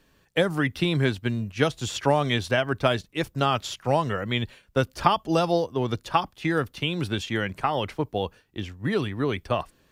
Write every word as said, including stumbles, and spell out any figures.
every team has been just as strong as advertised, if not stronger. I mean, the top level or the top tier of teams this year in college football is really, really tough.